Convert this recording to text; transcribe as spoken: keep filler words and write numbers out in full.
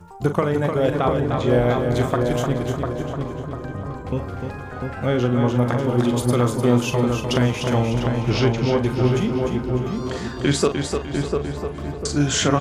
do kolejnego etapu, gdzie, gdzie faktycznie, no jeżeli można tak powiedzieć, coraz większą częścią żyć młodych ludzi.